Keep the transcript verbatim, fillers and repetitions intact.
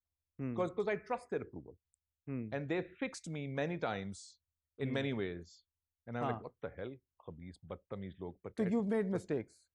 because hmm. I trust their approval. Hmm. And they fixed me many times in hmm. many ways. And I'm ah. like, what the hell? Khabees, badtameez log. So you've made mistakes.